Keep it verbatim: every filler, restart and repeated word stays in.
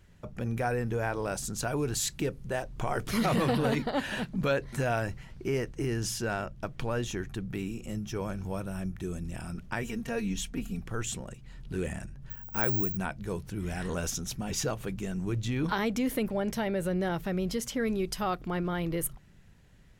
up and got into adolescence. I would have skipped that part probably, but uh, it is uh, a pleasure to be enjoying what I'm doing now. And I can tell you, speaking personally, Luann, I would not go through adolescence myself again, would you? I do think one time is enough. I mean, just hearing you talk, my mind is